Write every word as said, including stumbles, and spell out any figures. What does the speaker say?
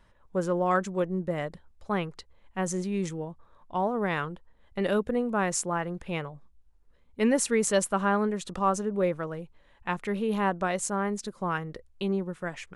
was a large wooden bed, planked, as is usual, all around, and opening by a sliding panel. In this recess the Highlanders deposited Waverley, after he had by signs declined any refreshment.